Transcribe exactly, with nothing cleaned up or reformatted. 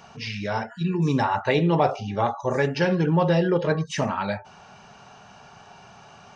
tecnologia illuminata e innovativa, correggendo il modello tradizionale.